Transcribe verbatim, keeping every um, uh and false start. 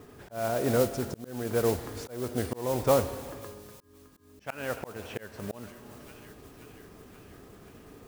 Uh, you know, it's, it's a memory that'll stay with me for a long time. Shannon Airport has shared some wonderful